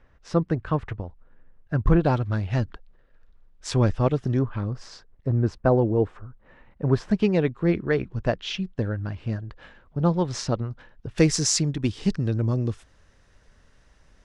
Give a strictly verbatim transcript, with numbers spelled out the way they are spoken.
something comfortable, and put it out of my head. So I thought of the new house and Miss Bella Wilfer, and was thinking at a great rate with that sheet there in my hand, when all of a sudden the faces seemed to be hidden in among the